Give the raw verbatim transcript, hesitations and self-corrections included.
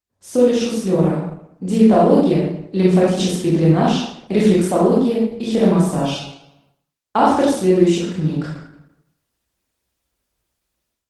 Соли Шуслера. Диетология, лимфатический дренаж, рефлексология и хиромассаж. Автор следующих книг.